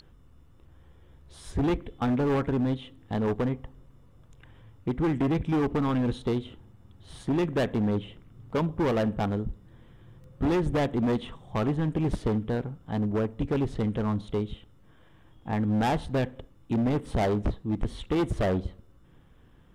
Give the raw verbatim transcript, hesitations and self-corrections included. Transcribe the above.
Select underwater image and open it. It will directly open on your stage. Select that image, come to Align panel, place that image horizontally center and vertically center on stage, and match that image size with the stage size.